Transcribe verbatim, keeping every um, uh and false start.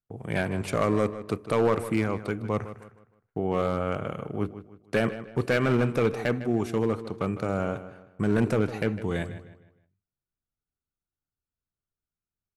ويعني إن شاء الله تتطور فيها وتكبر و... وتعمل... وتعمل اللي انت بتحبه، وشغلك تبقى انت من اللي انت بتحبه يعني.